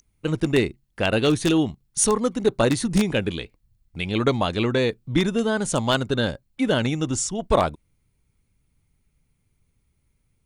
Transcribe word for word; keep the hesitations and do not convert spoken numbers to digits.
ത്തിന്റെ കരകൗശലവും സ്വർണത്തിന്റെ പരിശുദ്ധിയും കണ്ടില്ലേ? നിങ്ങളുടെ മകളുടെ ബിരുദദാന സമ്മാനത്തിന് ഇത് അണിയുന്നത് സൂപ്പറാകും.